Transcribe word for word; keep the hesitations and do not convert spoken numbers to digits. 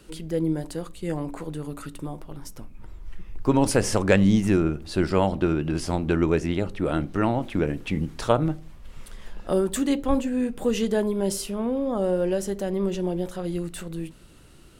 Équipe d'animateurs qui est en cours de recrutement pour l'instant. Comment ça s'organise, ce genre de, de centre de loisirs ? Tu as un plan, tu as une trame ? euh, Tout dépend du projet d'animation. Euh, là, cette année, moi, j'aimerais bien travailler autour du